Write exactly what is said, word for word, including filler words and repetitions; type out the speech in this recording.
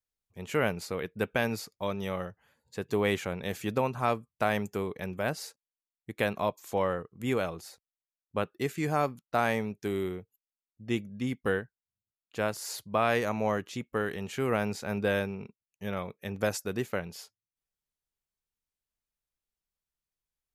insurance. So it depends on your situation. If you don't have time to invest, you can opt for V U Ls. But if you have time to dig deeper, just buy a more cheaper insurance and then, you know, invest the difference.